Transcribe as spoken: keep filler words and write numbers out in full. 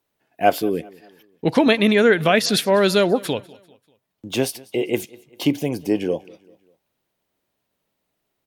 Absolutely. Well, cool, man. Any other advice as far as uh, workflow? Just if keep things digital.